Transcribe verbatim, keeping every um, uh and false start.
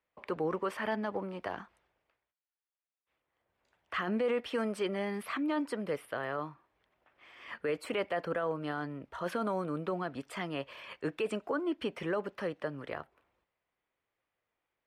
법도 모르고 살았나 봅니다. 담배를 피운 지는 삼 년쯤 됐어요. 외출했다 돌아오면 벗어놓은 운동화 밑창에 으깨진 꽃잎이 들러붙어 있던 무렵